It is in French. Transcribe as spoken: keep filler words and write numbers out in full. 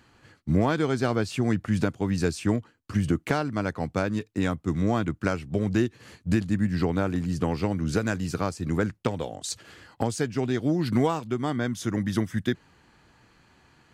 Moins de réservations et plus d'improvisation, plus de calme à la campagne et un peu moins de plages bondées. Dès le début du journal, Élise Dangean nous analysera ces nouvelles tendances. En cette journée rouge, noire demain même selon Bison Futé.